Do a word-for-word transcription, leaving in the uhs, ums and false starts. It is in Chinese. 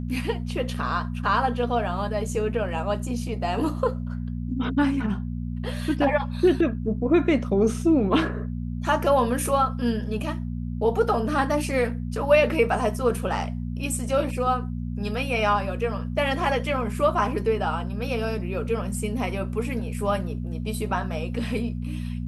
去查查了之后，然后再修正，然后继续 demo。妈呀，这这这这不不会被投诉吗？他跟我们说，嗯，你看我不懂它，但是就我也可以把它做出来，意思就是说你们也要有这种，但是他的这种说法是对的啊，你们也要有有这种心态，就不是你说你你必须把每一个